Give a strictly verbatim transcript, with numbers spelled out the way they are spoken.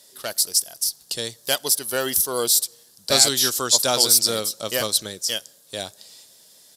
Craigslist ads. Okay. That was the very first batch. Those were your first of dozens Postmates. of, of yeah. Postmates. Yeah. Yeah.